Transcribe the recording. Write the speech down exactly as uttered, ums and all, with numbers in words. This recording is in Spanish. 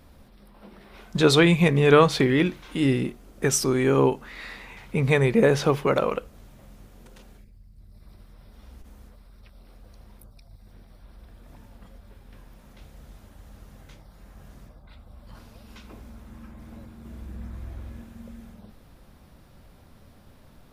Yo soy ingeniero civil y estudio ingeniería de software ahora.